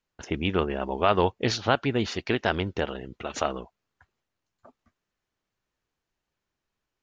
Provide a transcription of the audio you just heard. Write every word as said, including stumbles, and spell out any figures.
recibido de abogado es rápida y secretamente reemplazado.